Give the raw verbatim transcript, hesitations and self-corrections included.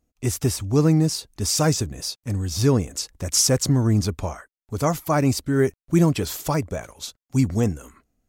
It's this willingness, decisiveness, and resilience that sets Marines apart. With our fighting spirit, we don't just fight battles, we win them.